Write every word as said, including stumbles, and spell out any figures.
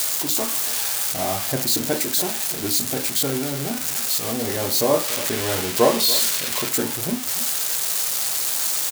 Good stuff. Uh, happy Saint Patrick's Day. It is Saint Patrick's Day over there. So I'm going to go inside. I've been around with Bryce. Have a quick drink with him.